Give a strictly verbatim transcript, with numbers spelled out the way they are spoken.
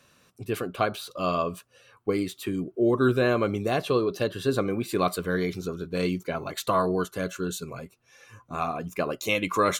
different types of ways to order them. I mean, that's really what Tetris is. I mean, we see lots of variations of it today. You've got like Star Wars Tetris and like uh, you've got like Candy Crush